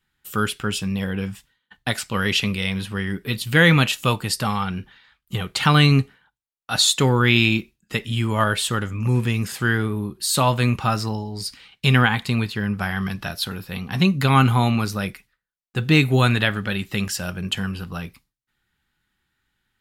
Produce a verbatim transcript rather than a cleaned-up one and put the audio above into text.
first-person narrative exploration games where you, it's very much focused on, you know, telling a story that you are sort of moving through, solving puzzles, interacting with your environment, that sort of thing. I think Gone Home was like the big one that everybody thinks of in terms of like